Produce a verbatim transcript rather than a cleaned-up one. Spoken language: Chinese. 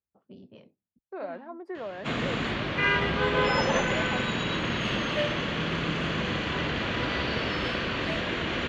一点。对啊，他们这种人是为钱不择手段，我觉得他们